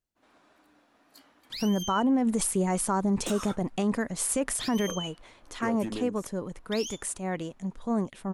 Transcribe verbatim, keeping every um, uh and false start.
From the bottom of the sea, I saw them take up an anchor of six hundred weight, tying a cable to it with great dexterity and pulling it from